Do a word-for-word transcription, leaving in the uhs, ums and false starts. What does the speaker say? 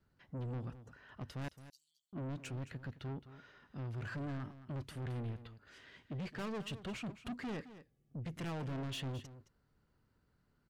не могат. А това е на човека като а, върха на, на творението. И бих казал, че точно тук е, би трябвало да е нашия